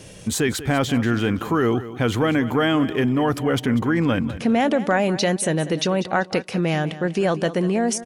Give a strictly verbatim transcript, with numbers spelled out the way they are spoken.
six passengers and crew, has run aground in northwestern Greenland. Commander Brian Jensen of the Joint Arctic Command revealed that the nearest